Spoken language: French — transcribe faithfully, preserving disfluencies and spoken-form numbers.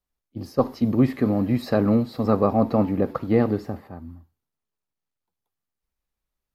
Il sortit brusquement du salon sans avoir entendu la prière de sa femme.